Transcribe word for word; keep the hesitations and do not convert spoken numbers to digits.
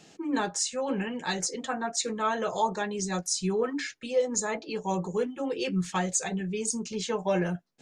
Die Vereinten Nationen als internationale Organisation spielen seit ihrer Gründung ebenfalls eine wesentliche Rolle.